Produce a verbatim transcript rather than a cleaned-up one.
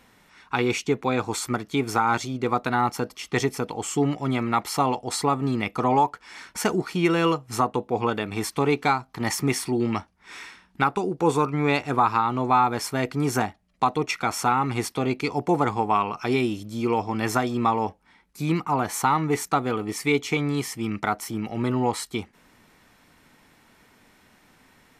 A ještě po jeho smrti v září devatenáct set čtyřicet osm o něm napsal oslavný nekrolog, se uchýlil, vzato pohledem historika, k nesmyslům. Na to upozorňuje Eva Hánová ve své knize. Patočka sám historiky opovrhoval a jejich dílo ho nezajímalo. Tím ale sám vystavil vysvědčení svým pracím o minulosti.